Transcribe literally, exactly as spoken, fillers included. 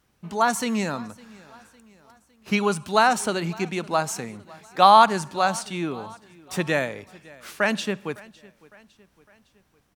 blessing him. He was blessed so that he could be a blessing. God has blessed you today. Friendship with